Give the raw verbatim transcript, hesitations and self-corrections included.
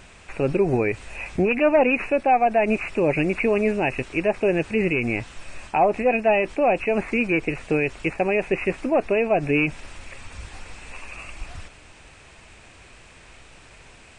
другой. Не говорит, что та вода ничтожна, ничего не значит и достойна презрения, а утверждает то, о чем свидетельствует, и самое существо той воды.